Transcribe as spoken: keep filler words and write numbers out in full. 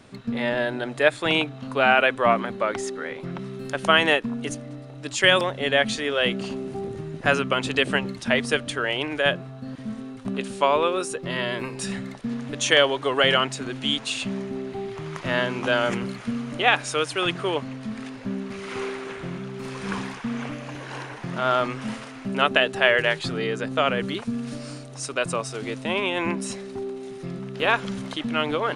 and I'm definitely glad I brought my bug spray. I find that it's the trail, it actually like has a bunch of different types of terrain that it follows, and the trail will go right onto the beach, and um, yeah, so it's really cool. Um, not that tired actually as I thought I'd be, so that's also a good thing, and yeah, keeping on going.